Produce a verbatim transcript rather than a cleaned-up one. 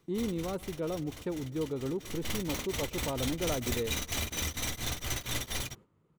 ಈ ನಿವಾಸಿಗಳ ಮುಖ್ಯ ಉದ್ಯೋಗಗಳು ಕೃಷಿ ಮತ್ತು ಪಶುಪಾಲನೆಗಳಾಗಿವೆ.